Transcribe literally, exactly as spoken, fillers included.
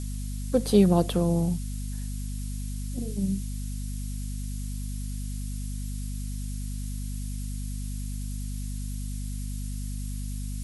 그치, 맞아. 음.